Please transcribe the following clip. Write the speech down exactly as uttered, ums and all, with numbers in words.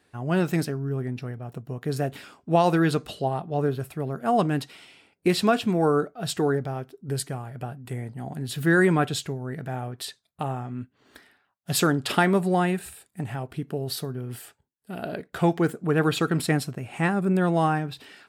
Now, one of the things I really enjoy about the book is that while there is a plot, while there's a thriller element, it's much more a story about this guy, about Daniel. And it's very much a story about um, a certain time of life and how people sort of uh, cope with whatever circumstance that they have in their lives,